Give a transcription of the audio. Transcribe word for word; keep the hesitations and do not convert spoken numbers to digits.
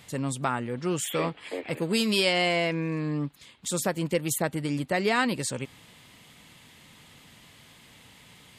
se non sbaglio, giusto? Sì, sì, ecco, quindi è, mh, sono stati intervistati degli italiani che sono